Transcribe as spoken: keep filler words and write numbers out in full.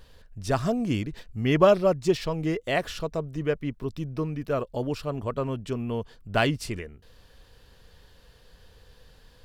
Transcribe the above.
জাহাঙ্গীর মেবার রাজ্যের সঙ্গে এক শতাব্দীব্যাপী প্রতিদ্বন্দ্বিতার অবসান ঘটানোর জন্য দায়ী ছিলেন।